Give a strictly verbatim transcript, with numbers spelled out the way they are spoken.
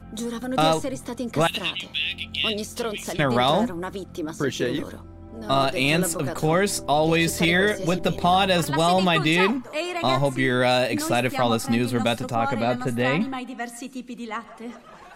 Giuravano di uh, essere stati incastrate. Ogni stronza lì dentro era una vittima su di loro. Uh, Ants, of course, always here with the pod as well, my dude. I uh, hope you're uh, excited for all this news we're about to talk about today.